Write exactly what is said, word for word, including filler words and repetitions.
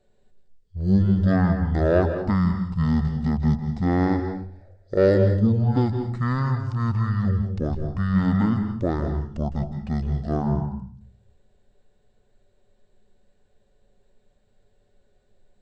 உங்கள் நாட்டை தேர்ந்தெடுக்க அங்குள்ள கீழ்விரியும் பட்டியலை பயன்படுத்துங்கள்.